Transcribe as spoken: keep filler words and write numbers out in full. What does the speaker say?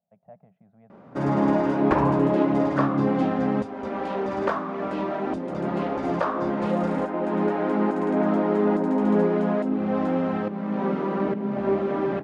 Like tech issues, we had.